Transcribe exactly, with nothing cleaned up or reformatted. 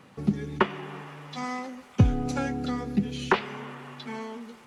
Take off your shoes.